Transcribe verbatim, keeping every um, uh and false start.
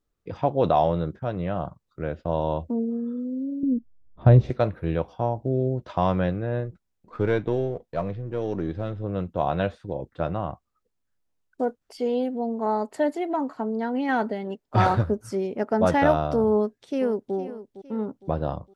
하고 나오는 편이야. 그래서 음, 한 시간 근력하고 다음에는 그래도 양심적으로 유산소는 또 안 할 수가 없잖아. 그렇지. 뭔가 체지방 감량해야 되니까, 그지? 약간 맞아. 체력도 키우고, 응, 맞아.